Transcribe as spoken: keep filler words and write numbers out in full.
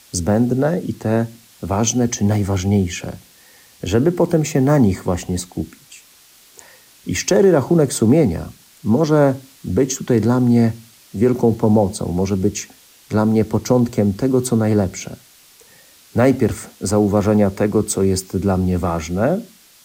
zbędne i te ważne czy najważniejsze, żeby potem się na nich właśnie skupić. I szczery rachunek sumienia może być tutaj dla mnie wielką pomocą, może być dla mnie początkiem tego, co najlepsze. Najpierw zauważenia tego, co jest dla mnie ważne,